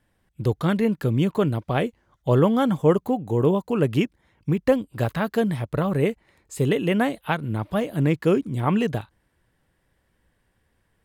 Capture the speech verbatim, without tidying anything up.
ᱫᱳᱠᱟᱱ ᱨᱮᱱ ᱠᱟᱹᱢᱤᱭᱟᱹ ᱠᱚ ᱱᱟᱯᱟᱭ ᱚᱞᱚᱝᱼᱟᱱ ᱦᱚᱲ ᱠᱚ ᱜᱚᱲᱚ ᱟᱠᱚ ᱞᱟᱹᱜᱤᱫ ᱢᱤᱫᱴᱟᱝ ᱜᱟᱛᱟᱠᱼᱟᱱ ᱦᱮᱯᱨᱟᱣ ᱨᱮ ᱥᱮᱞᱮᱫ ᱞᱮᱱᱟᱭ ᱟᱨ ᱱᱟᱯᱟᱭ ᱟᱹᱱᱟᱹᱭᱠᱟᱹᱣᱮ ᱧᱟᱢ ᱞᱮᱫᱟ ᱾